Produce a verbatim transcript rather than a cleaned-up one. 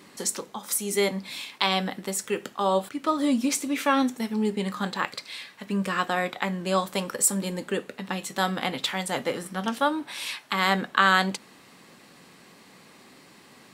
So it's still off season. Um, this group of people who used to be friends but they haven't really been in contact have been gathered, and they all think that somebody in the group invited them, and it turns out that it was none of them. Um, and